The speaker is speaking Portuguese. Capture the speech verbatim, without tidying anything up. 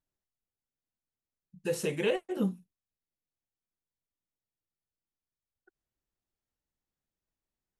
É segredo?